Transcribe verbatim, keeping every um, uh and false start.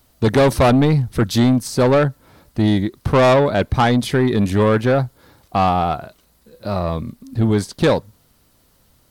the GoFundMe for Gene Siller, the pro at Pine Tree in Georgia, uh, um, who was killed.